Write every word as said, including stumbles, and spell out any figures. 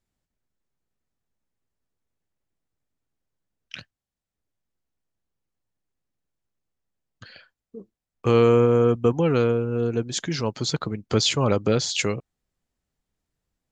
Euh, bah moi, la, la muscu, je vois un peu ça comme une passion à la base, tu vois.